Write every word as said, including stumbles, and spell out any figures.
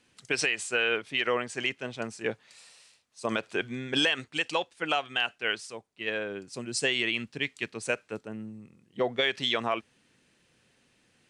Precis, fyraåringseliten känns ju som ett lämpligt lopp för Love Matters och eh, som du säger, intrycket och sättet, den joggar ju tio och en halv.